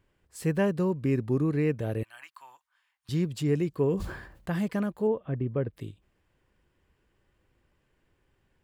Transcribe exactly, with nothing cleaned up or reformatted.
ᱥᱮᱫᱟᱭ ᱫᱚ ᱵᱤᱨ ᱵᱩᱨᱩ ᱨᱮ ᱫᱟᱨᱮ ᱱᱟᱹᱲᱤ ᱠᱚ ᱡᱤᱵᱽᱼᱡᱤᱭᱟᱹᱞᱤ ᱠᱚ ᱛᱟᱦᱮᱸ ᱠᱟᱱᱟ ᱠᱚ ᱟᱹᱰᱤ ᱵᱟᱹᱲᱛᱤ᱾